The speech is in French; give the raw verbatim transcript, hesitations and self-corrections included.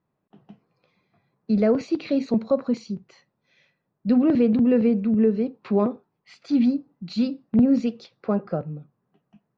Il a aussi créé son propre site, w w w point stevie g music point com.